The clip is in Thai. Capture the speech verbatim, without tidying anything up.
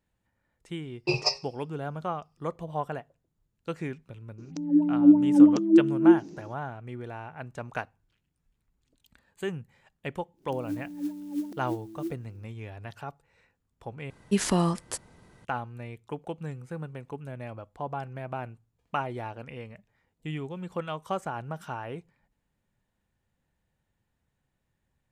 ที่บวกลบดูแล้วมันก็ลดพอๆกันแหละก็คือเหมือนเหมือนมีส่วนลดจำนวนมากแต่ว่ามีเวลาอันจำกัดซึ่งไอ้พวกโปรเหล่านี้เราก็เป็นหนึ่งในเหยื่อนะครับผมเอง default ตามในกลุ่มกลุ่มหนึ่งซึ่งมันเป็นกลุ่มแนวๆแบบพ่อบ้านแม่บ้านป้ายยากันเองอ่ะอยู่ๆก็มีคนเอาข้าวสารมาขาย